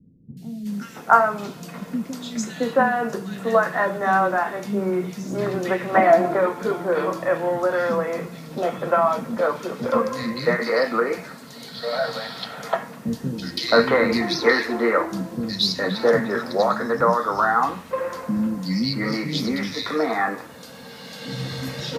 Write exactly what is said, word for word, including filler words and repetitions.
Um, she said to let Ed know that if he uses the command "go poo poo," it will literally make the dog go poo poo. Very good, Lee. Okay, here's the deal. Instead of just walking the dog around, you need to use the command